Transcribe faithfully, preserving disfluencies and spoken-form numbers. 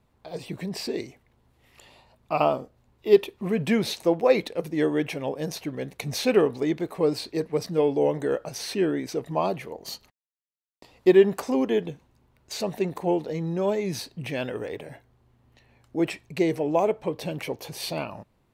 as you can see. Uh, it reduced the weight of the original instrument considerably because it was no longer a series of modules. It included something called a noise generator, which gave a lot of potential to sound.